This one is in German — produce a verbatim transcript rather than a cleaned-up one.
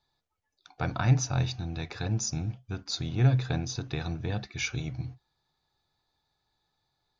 Beim Einzeichnen der Grenzen wird zu jeder Grenze deren Wert geschrieben.